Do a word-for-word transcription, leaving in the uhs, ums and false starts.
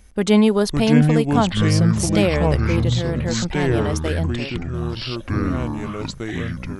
Virginia was painfully Virginia was conscious painfully of the stare that greeted her and her companion as they entered.